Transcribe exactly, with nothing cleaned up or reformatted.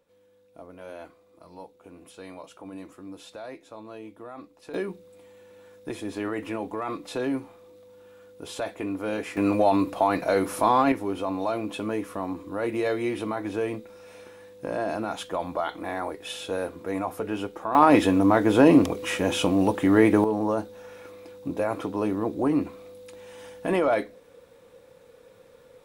having a, a look and seeing what's coming in from the States on the Grant two. This is the original Grant two. The second version one point oh five was on loan to me from Radio User magazine, uh, and that's gone back now. It's uh, been offered as a prize in the magazine, which uh, some lucky reader will uh, undoubtedly win. Anyway,